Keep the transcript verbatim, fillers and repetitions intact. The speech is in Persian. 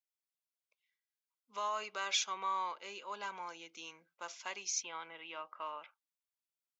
وای بر شما ای علمای دین و فریسیان ریاکار!